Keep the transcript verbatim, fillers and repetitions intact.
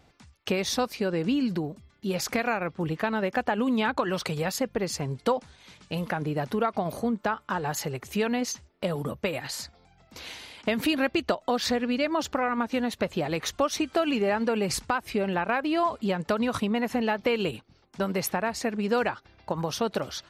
que es socio de Bildu y Esquerra Republicana de Cataluña, con los que ya se presentó en candidatura conjunta a las elecciones europeas. En fin, repito, os serviremos programación especial. Expósito liderando el espacio en la radio y Antonio Jiménez en la tele, donde estará servidora con vosotros,